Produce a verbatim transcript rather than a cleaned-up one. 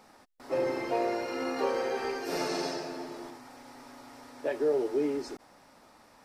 That girl Louise